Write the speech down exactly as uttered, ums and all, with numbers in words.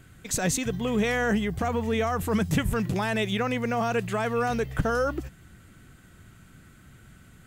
I see the blue hair. You probably are from a different planet. You don't even know how to drive around the curb.